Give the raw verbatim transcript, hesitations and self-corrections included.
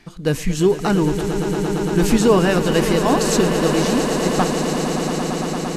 d'un fuseau à l'autre. Le fuseau horaire de référence, celui d'origine, est parti.